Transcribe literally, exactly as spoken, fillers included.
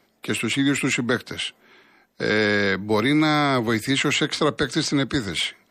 και στους ίδιους τους συμπαίκτες. Ε, μπορεί να βοηθήσει ως έξτρα παίκτη στην επίθεση.